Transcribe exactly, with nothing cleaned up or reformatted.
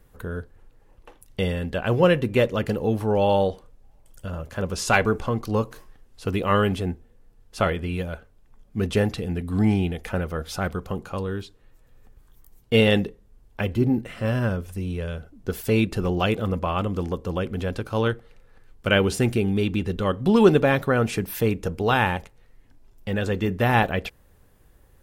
And I wanted to get like an overall uh, kind of a cyberpunk look. So the orange and, sorry, the uh, magenta and the green are kind of our cyberpunk colors. And I didn't have the uh, the fade to the light on the bottom, the the light magenta color. But I was thinking maybe the dark blue in the background should fade to black. And as I did that, I